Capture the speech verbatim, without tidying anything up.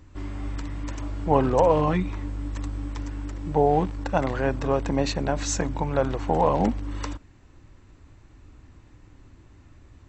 واقول له اي بوت. انا لغايه دلوقتي ماشي نفس الجمله اللي فوق اهو.